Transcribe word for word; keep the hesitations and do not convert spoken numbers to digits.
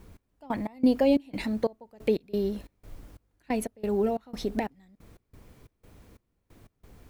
ก่อนหน้านี้ก็ยังเห็นทำตัวปกติดีใครจะไปรู้ว่าเขาคิดแบบนั้น